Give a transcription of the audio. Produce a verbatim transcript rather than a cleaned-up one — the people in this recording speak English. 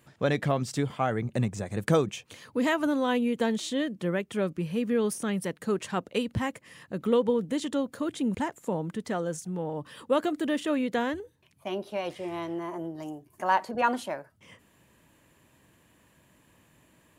when it comes to hiring an executive coach. We have on the line Yu Dan-shi, Director of Behavioral Science at Coach Hub APAC, a global digital coaching platform, to tell us more. Welcome to the show, Yu Dan. Thank you, Adrian and Ling. Glad to be on the show.